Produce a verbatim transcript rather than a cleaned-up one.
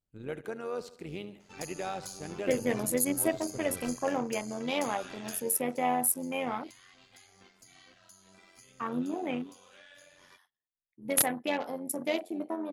Pues yo no sé si sepas, pero es que en Colombia no neva. Yo no sé si allá sí neva. Aún no ve. De Santiago, en Santiago de Chile también